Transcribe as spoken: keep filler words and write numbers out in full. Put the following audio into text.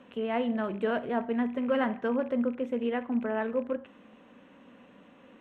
que ay no, yo apenas tengo el antojo, tengo que salir a comprar algo porque